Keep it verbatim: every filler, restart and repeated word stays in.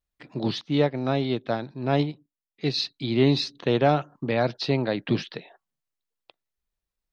guztiak nahi eta nahi ez irenstera behartzen gaituzte.